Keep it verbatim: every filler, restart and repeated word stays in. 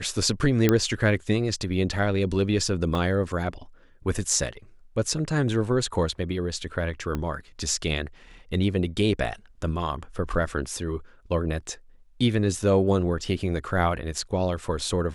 The supremely aristocratic thing is to be entirely oblivious of the mire of rabble with its setting. But sometimes reverse course may be aristocratic to remark, to scan, and even to gape at the mob for preference through lorgnette, even as though one were taking the crowd and its squalor for a sort of